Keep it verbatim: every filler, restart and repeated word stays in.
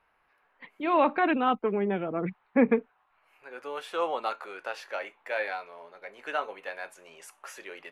ようわかるなと思いながら。なんかどうしようもなく確か一回あのなんか肉団子みたいなやつに薬を入れ